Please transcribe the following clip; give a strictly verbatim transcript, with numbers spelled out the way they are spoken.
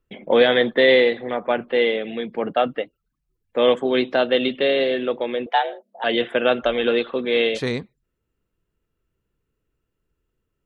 Obviamente es una parte muy importante. Todos los futbolistas de élite lo comentan. Ayer Ferran también lo dijo que Sí.